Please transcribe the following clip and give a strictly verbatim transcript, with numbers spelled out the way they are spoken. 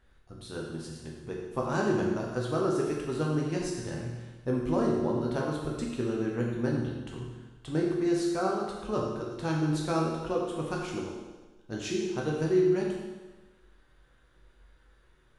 observed Missus Lickford, for I remember, as well as if it was only yesterday, employing one that I was particularly recommended to, to make me a scarlet cloak at the time when scarlet cloaks were fashionable, and she had a very red